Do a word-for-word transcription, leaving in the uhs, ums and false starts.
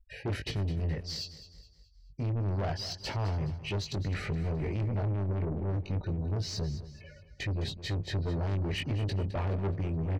fifteen minutes, even less time just to be familiar. Even on your way to work, you can listen to this, to, to the language, even to the Bible being read